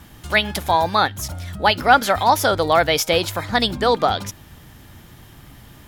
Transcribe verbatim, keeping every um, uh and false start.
spring to fall months. White grubs are also the larvae stage for hunting billbugs.